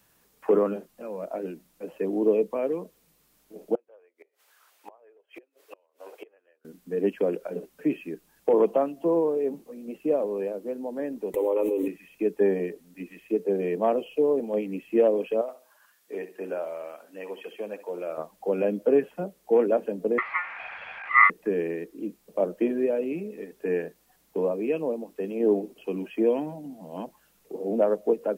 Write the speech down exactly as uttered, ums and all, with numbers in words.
fueron al, al seguro de paro, en cuenta de que más de doscientos no, no tienen el derecho al, al beneficio. Por lo tanto, hemos iniciado desde aquel momento, estamos hablando del diecisiete de marzo, hemos iniciado ya este, las negociaciones con la con la empresa, con las empresas, este, y a partir de ahí este, todavía no hemos tenido una solución, ¿no? O una respuesta